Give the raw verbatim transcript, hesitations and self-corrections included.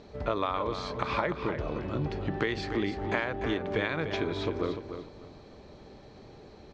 allows a hybrid element. You basically add the advantages of the